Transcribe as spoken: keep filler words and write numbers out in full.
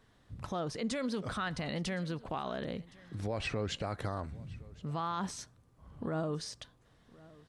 close in terms of content, in terms of quality. voss roast dot com. Voss Roast.